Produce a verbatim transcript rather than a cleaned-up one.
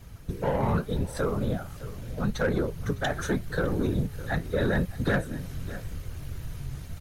Born in Sarnia, Ontario to Patrick Kerwin and Ellen Gaffney.